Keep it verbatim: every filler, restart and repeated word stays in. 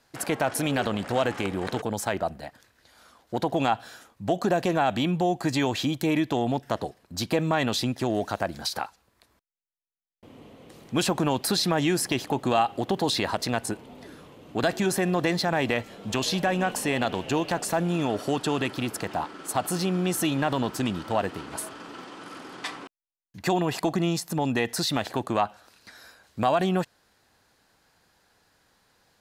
つけた罪などに問われている男の裁判で、男が僕だけが貧乏くじを引いていると思ったと事件前の心境を語りました。無職の対馬悠介被告はおととしはちがつ、小田急線の電車内で女子大学生など乗客さんにんを包丁で切りつけた殺人未遂などの罪に問われています。今日の被告人質問で対馬被告は、周りの